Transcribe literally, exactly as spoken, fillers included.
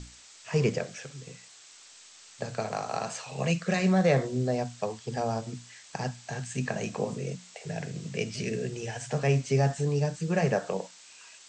入れちゃうんですよね。だから、それくらいまではみんなやっぱ沖縄、あ、暑いから行こうぜってなるんで、じゅうにがつとかいちがつ、にがつぐらいだと、